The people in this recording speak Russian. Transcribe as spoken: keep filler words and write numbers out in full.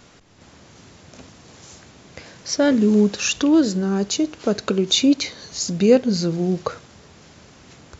салют что значит подключить сберзвук